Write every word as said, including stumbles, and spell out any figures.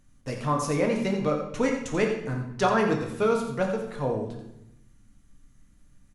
They can't say anything but twit twit and die with the first breath of cold.